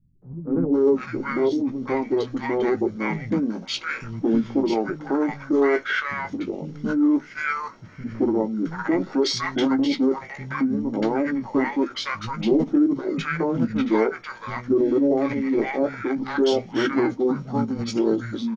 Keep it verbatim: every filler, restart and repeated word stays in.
Anyway, Metal even contacted Metal, but now he can't. So we put it on the crankshaft, put it on here, we put it on the eccentric, bring a little bit clean and around the eccentric, rotate it every time you do that, get a little on the axle of the shaft, right where it goes through the